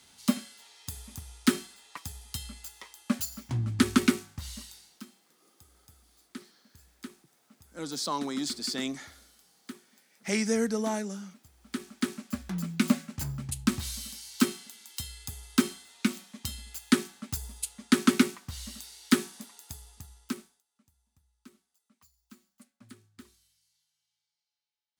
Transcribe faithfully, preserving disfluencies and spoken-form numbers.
There was a song we used to sing. Hey there, Delilah.